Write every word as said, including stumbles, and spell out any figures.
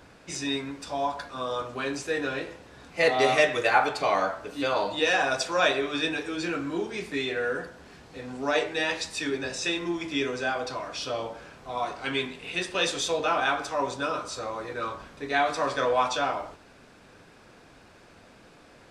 Amazing talk on Wednesday night. Head to head uh, with Avatar, the film. Yeah, that's right. It was in a, it was in a movie theater, and right next to in that same movie theater was Avatar. So uh, I mean, his place was sold out. Avatar was not. So you know, I think Avatar's got to watch out.